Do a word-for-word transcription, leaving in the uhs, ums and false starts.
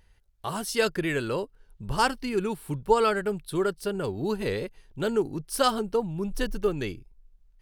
Asia క్రీడల్లో భారతీయులు football ఆడటం చూడచ్చన్న ఊహే నన్ను ఉత్సాహంతో ముంచెత్తుతోంది.